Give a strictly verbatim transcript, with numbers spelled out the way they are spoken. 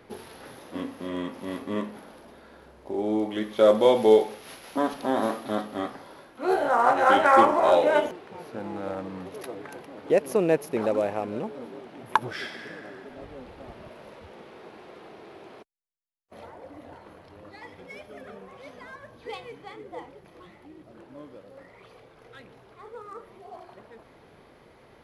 Mm -mm -mm -mm. Kuglica Bobo. Mm -mm -mm -mm. Bisschen, ähm, jetzt so ein Netzding dabei haben, ne? Wusch.